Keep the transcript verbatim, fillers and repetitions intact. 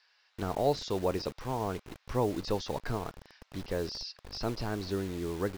Now also, what is a pro? Pro, it's also a con, because sometimes during your reg